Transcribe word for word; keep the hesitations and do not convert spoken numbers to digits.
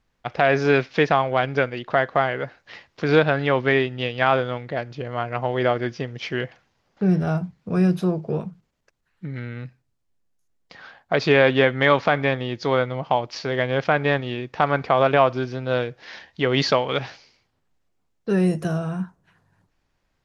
啊，它还是非常完整的一块块的，不是很有被碾压的那种感觉嘛，然后味道就进不去。对的，我也做过。嗯，而且也没有饭店里做的那么好吃，感觉饭店里他们调的料汁真的有一手的。对的，